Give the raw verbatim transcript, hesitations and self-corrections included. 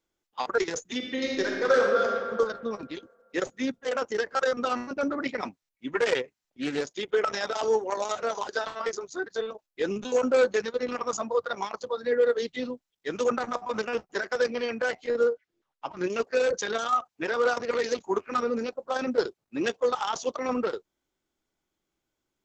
അവിടെ S D P തിരക്കഥ കൊണ്ടുവരുന്നുവെങ്കിൽ S D പിയുടെ തിരക്കഥ എന്താണെന്ന് കണ്ടുപിടിക്കണം. ഇവിടെ ഈ എസ് ഡി പിയുടെ നേതാവ് വളരെ വാചാലമായി സംസാരിച്ചല്ലോ. എന്തുകൊണ്ട് ജനുവരിയിൽ നടന്ന സംഭവത്തിന് മാർച്ച് പതിനേഴ് വരെ വെയിറ്റ് ചെയ്തു? എന്തുകൊണ്ടാണ് അപ്പൊ നിങ്ങൾ തിരക്കഥ എങ്ങനെ ഉണ്ടാക്കിയത്? അപ്പൊ നിങ്ങൾക്ക് ചില നിരപരാധികളെ ഇതിൽ കൊടുക്കണമെന്ന് നിങ്ങൾക്ക് പ്ലാനുണ്ട്, നിങ്ങൾക്കുള്ള ആസൂത്രണമുണ്ട്.